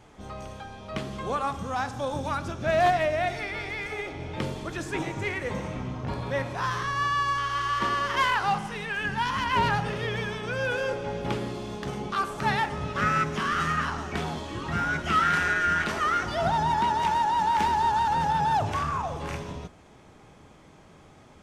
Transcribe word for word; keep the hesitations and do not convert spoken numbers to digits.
What a price for one to pay. But you see, he did it because he loved you. I said, my God, my God, love you.